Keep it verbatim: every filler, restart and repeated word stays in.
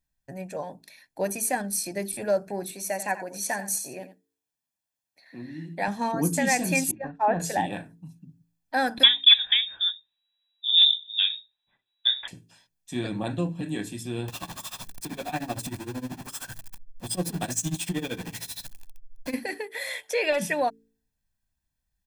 那种国际象棋的俱乐部去下下国际象棋。诶，然后国际现在天气象棋啊，好起来了。象棋。嗯，对。就蛮多朋友其实这个爱好其实我说是蛮稀缺的嘞。这个是我